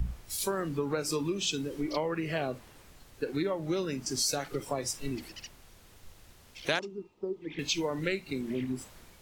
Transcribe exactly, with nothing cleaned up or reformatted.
firm the resolution that we already have, that we are willing to sacrifice anything. That is a statement that you are making when you